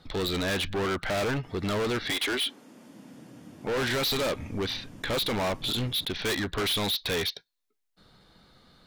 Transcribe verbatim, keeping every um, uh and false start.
Pull as an edge border pattern with no other features, or dress it up with custom options to fit your personal taste.